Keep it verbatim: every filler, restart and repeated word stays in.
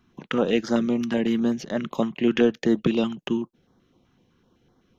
Otto examined the remains and concluded they belonged to